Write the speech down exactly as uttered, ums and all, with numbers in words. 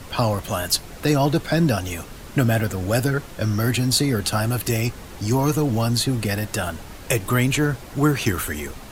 Power plants, they all depend on you. No matter the weather, emergency, or time of day, you're the ones who get it done. At Grainger, we're here for you